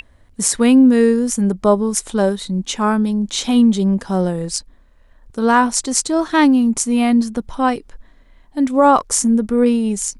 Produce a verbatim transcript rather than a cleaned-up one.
The swing moves and the bubbles float in charming, changing colours. The last is still hanging to the end of the pipe and rocks in the breeze.